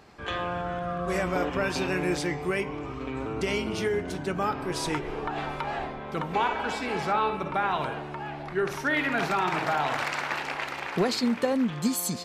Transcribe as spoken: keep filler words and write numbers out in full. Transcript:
We have a president who's a great danger to democracy. Democracy is on the ballot. Your freedom is on the ballot. Washington, D C